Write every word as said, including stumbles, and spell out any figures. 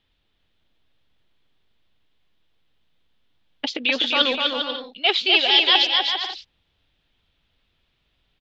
بس بيوصلوا. نفسي يبقى نفس